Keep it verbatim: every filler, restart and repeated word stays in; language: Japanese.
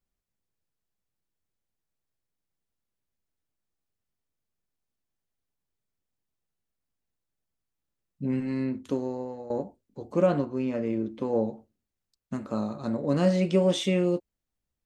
うーんと、僕らの分野で言うと、なんか、あの、同じ業種